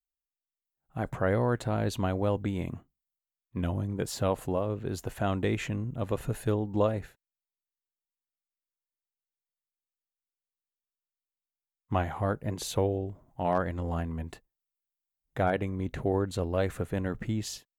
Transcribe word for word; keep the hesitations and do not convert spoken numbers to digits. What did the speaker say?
I prioritize my well-being, knowing that self-love is the foundation of a fulfilled life. My heart and soul are in alignment, guiding me towards a life of inner peace